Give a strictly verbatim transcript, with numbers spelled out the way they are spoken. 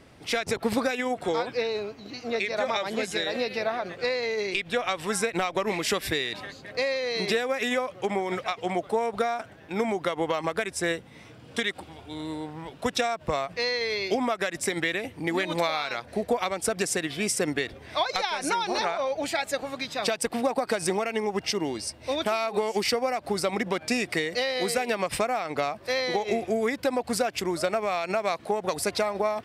nshatse kuvuga yuko nyegera mama nyegera nyegera hano eh ibyo avuze ntabwo ari umushoferi eh njewe iyo umuntu umukobwa n'umugabo bampagaritse turi ku cyapa umagaritse mbere niwe ntwara kuko abansabye service mbere oya none ushatse kuvuga icyaha nshatse kuvuga ko akazi nkora ni nk'ubucuruzi ntago ushobora kuza muri boutique uzanya amafaranga ngo uhitemo kuzacuruza n'abakobwa gusa cyangwa